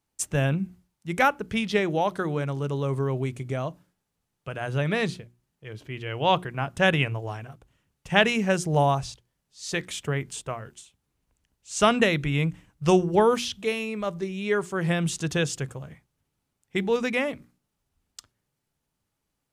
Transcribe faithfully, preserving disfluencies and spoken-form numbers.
Then you got the P J Walker win a little over a week ago. But as I mentioned, it was P J Walker, not Teddy in the lineup. Teddy has lost six straight starts. Sunday being the worst game of the year for him statistically. He blew the game.